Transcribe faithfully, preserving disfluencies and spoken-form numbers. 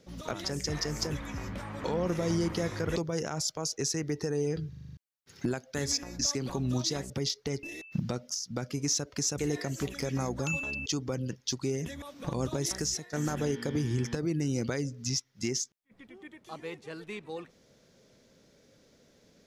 अब चल चल चल चल। और भाई ये क्या कर रहे हो? तो भाई आसपास ऐसे ही बैठे रहे। लगता है इस, इस गेम को मुझे भाई स्टेज बक्स बाकी की सब के सब के लिए कंप्लीट करना होगा जो बन चुके हैं। और भाई इसके से करना भाई कभी हिलता भी नहीं है भाई। जिस जिस अबे जल्दी बोल।